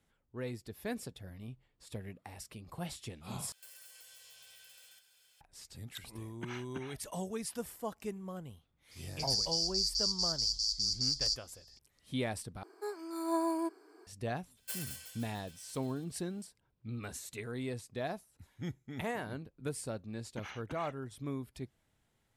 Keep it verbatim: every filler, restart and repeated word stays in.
Ray's defense attorney started asking questions. Interesting. Ooh, it's always the fucking money. Yes. It's always, always the money mm-hmm. that does it. He asked about his death, hmm. Mads Sorensen's mysterious death, and the suddenness of her daughter's move to